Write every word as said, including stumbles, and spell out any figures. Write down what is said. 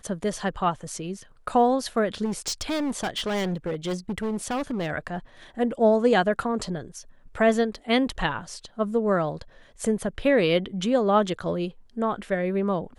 of this hypothesis calls for at least ten such land bridges between South America and all the other continents, present and past, of the world, since a period geologically not very remote.